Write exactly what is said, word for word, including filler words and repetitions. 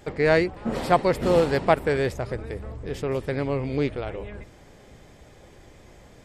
Lo que hay se ha puesto de parte de esta gente, eso lo tenemos muy claro.